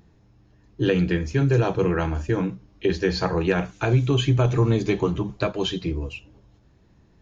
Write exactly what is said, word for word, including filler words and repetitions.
La intención de la programación es desarrollar hábitos y patrones de conducta positivos.